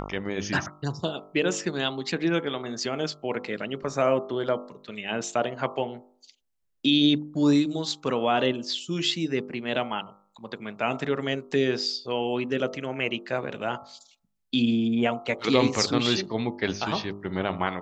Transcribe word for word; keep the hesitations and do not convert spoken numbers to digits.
¿Qué me decís? Vieras que me da mucha risa que lo menciones porque el año pasado tuve la oportunidad de estar en Japón y pudimos probar el sushi de primera mano. Como te comentaba anteriormente, soy de Latinoamérica, ¿verdad? Y aunque aquí Perdón, hay perdón, Luis, sushi, ¿cómo que el sushi ajá, de primera mano?